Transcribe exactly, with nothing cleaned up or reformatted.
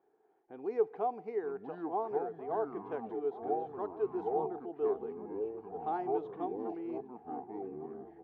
And we have come here to honor the architect who has constructed this wonderful building. The time has come for me